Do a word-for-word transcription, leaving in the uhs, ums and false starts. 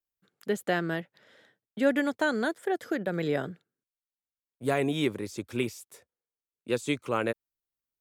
det stämmer. Gör du något annat för att skydda miljön? Jag är en ivrig cyklist. Jag cyklar